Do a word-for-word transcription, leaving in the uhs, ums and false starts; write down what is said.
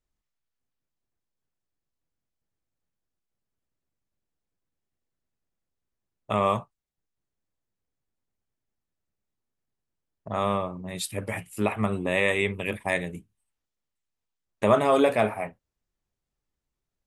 اه. اه ماشي، تحب حته اللحمه اللي هي ايه من غير حاجه دي. طب انا هقول لك على حاجه.